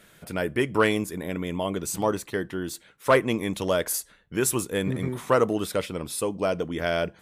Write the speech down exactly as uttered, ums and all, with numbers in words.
tonight. Big brains in anime and manga, the smartest characters, frightening intellects. This was an mm-hmm. incredible discussion that I'm so glad that we had.